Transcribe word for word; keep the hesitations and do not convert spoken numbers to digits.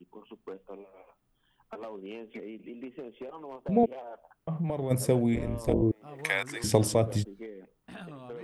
y por supuesto a la, a la audiencia. Y, y licenciado, no va a estar ya. مرة نسوي نسوي صلصات